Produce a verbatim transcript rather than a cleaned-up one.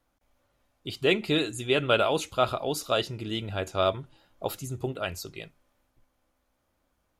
Ich denke, Sie werden bei der Aussprache ausreichend Gelegenheit haben, auf diesen Punkt einzugehen.